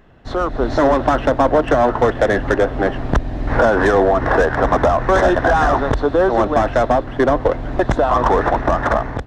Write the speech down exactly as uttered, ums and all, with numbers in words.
Surface. So one Foxtrot Pop, what's your on-course settings for destination? Uh, zero one six, I'm about. For eight thousand, so there's one Foxtrot Pop, proceed on course. six thousand. On course, one Foxtrot.